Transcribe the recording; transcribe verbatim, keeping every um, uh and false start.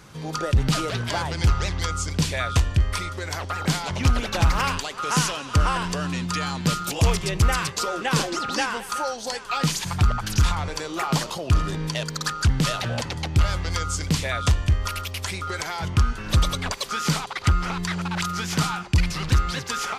We better get it right. Casual. Keep it hot, hot. You need the hot, like the hot, sun burning, burning down the block. Or you're not, so not, cold, not. Even froze like ice. Hotter than lava, colder than ever. Evidence and casual. Keep it hot. This hot, this hot, this hot.